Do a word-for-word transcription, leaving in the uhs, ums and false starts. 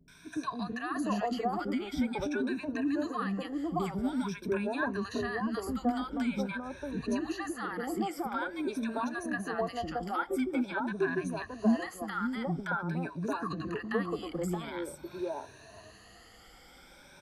то одразу ж очікувати рішення щодо відтермінування. Його можуть прийняти лише наступного тижня. Утім, уже зараз із впевненістю можна сказати, що двадцять дев'яте березня не стане датою виходу Британії з ЄС.